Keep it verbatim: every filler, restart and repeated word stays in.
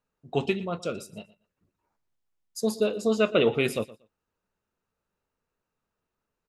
後手に回っちゃうんですね。そうすると、そうするとやっぱりオフェンスは